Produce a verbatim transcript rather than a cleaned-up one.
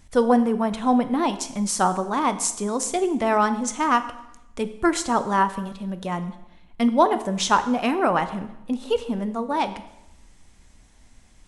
So when they went home at night and saw the lad still sitting there on his hack, they burst out laughing at him again, and one of them shot an arrow at him and hit him in the leg.